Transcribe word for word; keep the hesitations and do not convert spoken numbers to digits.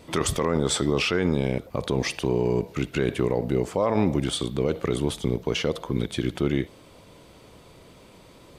Трехстороннее соглашение о том, что предприятие «Уралбиофарм» будет создавать производственную площадку на территории